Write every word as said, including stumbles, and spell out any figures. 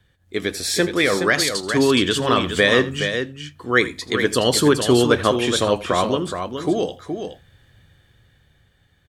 If it's a simply, if it's a, simply a REST tool, you just want to veg, veg, great. great. If it's also if it's a tool also that helps you solve problems, problems, cool, cool.